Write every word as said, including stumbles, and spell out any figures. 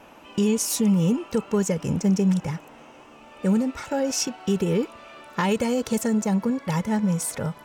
일 순위인 독보적인 존재입니다. 오는 팔월 십일일 아이다의 개선 장군 라다메스로